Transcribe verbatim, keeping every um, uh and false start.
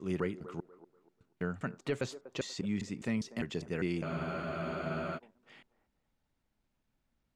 great, different, different, just use these things and just there.